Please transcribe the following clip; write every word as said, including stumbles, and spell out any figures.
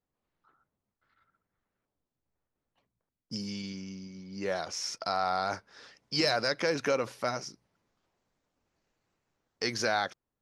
Yes. Uh, yeah, that guy's got a fast. Exactly.